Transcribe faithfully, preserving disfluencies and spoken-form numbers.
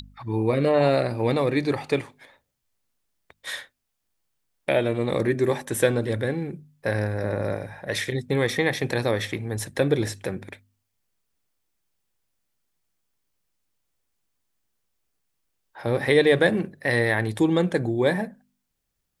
هو انا هو انا اوريدي رحت لهم. فعلا انا اوريدي رحت سنه اليابان، آه ألفين واتنين وعشرين ألفين وتلاتة وعشرين من سبتمبر لسبتمبر. هو- هي اليابان، آه يعني طول ما انت جواها